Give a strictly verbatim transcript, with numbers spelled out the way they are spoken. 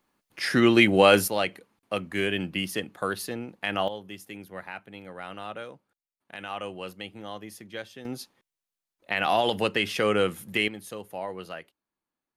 truly was like a good and decent person, and all of these things were happening around Otto, and Otto was making all these suggestions, and all of what they showed of Damon so far was like,